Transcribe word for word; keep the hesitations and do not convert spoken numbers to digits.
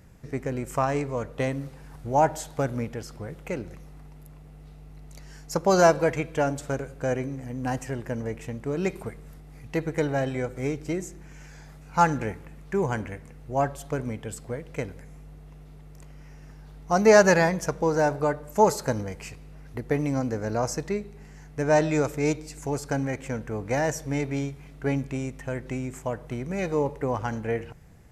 typically five or ten watts per meter squared Kelvin. Suppose I have got heat transfer occurring and natural convection to a liquid. A typical value of H is one hundred, two hundred watts per meter squared Kelvin. On the other hand, suppose I have got forced convection. Depending on the velocity, the value of H forced convection to a gas may be twenty, thirty, forty, may go up to one hundred.